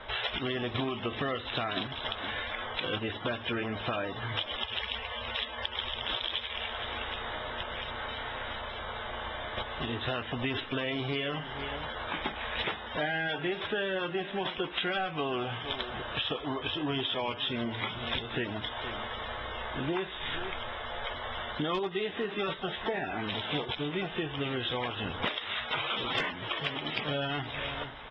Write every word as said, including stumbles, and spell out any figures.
really good the first time, uh, this battery inside. It has a display here. Uh, this uh, this was the travel recharging thing. This no, this is just a stand. So, so this is the recharging. Uh,